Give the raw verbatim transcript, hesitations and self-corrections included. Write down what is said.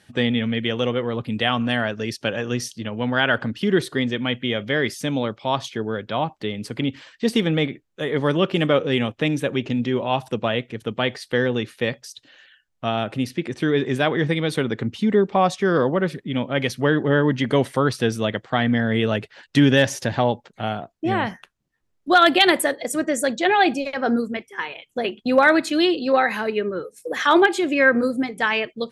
then, you know, maybe a little bit we're looking down there at least, but at least, you know, when we're at our computer screens, it might be a very similar posture we're adopting. So can you just even make, if we're looking about, you know, things that we can do off the bike, if the bike's fairly fixed, uh, can you speak it through? Is that what you're thinking about, sort of the computer posture, or what if, you know, I guess where, where would you go first as like a primary, like do this to help? Uh, yeah. You know? Well, again, it's a, it's with this like general idea of a movement diet. Like you are what you eat, you are how you move. How much of your movement diet look